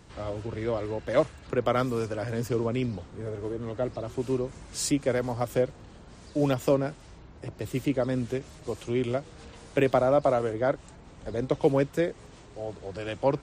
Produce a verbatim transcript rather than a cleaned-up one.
ha ocurrido algo peor. Preparando desde la Gerencia de Urbanismo y desde el Gobierno local para futuro, sí queremos hacer una zona específicamente, construirla, preparada para albergar eventos como este o, o de deporte